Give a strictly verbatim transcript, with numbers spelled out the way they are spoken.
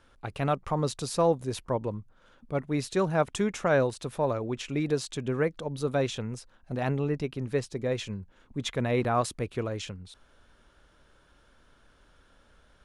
I cannot promise to solve this problem, but we still have two trails to follow which lead us to direct observations and analytic investigation which can aid our speculations.